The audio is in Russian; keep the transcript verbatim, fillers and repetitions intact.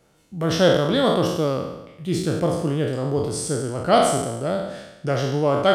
большая проблема, то, что если у тебя в портфолио нет работы с этой локацией, там, да, даже бывает так,